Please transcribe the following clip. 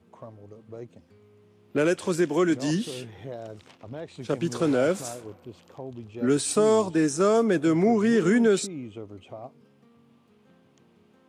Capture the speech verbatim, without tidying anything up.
La lettre aux Hébreux le dit, chapitre neuf, « Le sort des hommes est de mourir une... »